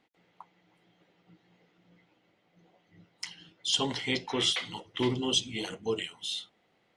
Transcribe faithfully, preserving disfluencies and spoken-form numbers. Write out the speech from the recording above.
Son gecos nocturnos y arbóreos.